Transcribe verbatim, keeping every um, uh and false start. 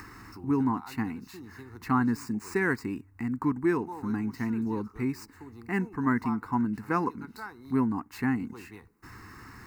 will not change. China's sincerity and goodwill for maintaining world peace and promoting common development will not change.